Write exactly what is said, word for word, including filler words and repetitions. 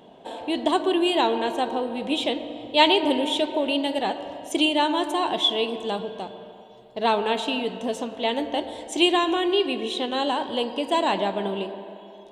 युद्धापूर्वी रावणाचा भाऊ विभीषण याने धनुष्य कोडी नगरात श्रीरामाचा आश्रय घेतला होता. रावणाशी युद्ध संपल्यानंतर श्रीरामांनी विभीषणाला लंकेचा राजा बनवले.